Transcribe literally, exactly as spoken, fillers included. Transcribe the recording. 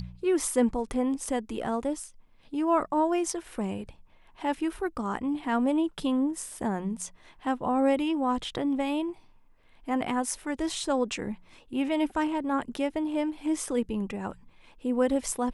"You simpleton," said the eldest. "You are always afraid. Have you forgotten how many kings' sons have already watched in vain? And as for this soldier, even if I had not given him his sleeping draught, he would have slept